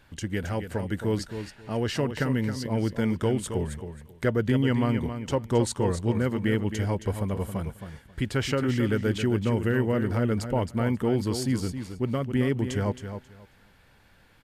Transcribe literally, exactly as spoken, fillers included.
to get help from, because our shortcomings are within goal scoring. Gabadinho Mango, top goal scorer, will never be able to help Bafana Bafana. Peter Shalulile, that you would know very well at Highlands Park, nine goals a season, would not be able to help.